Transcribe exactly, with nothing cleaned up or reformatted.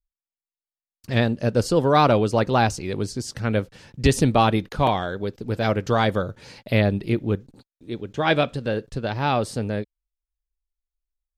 And uh, the Silverado was like Lassie. It was this kind of disembodied car with without a driver, and it would it would drive up to the to the house, and the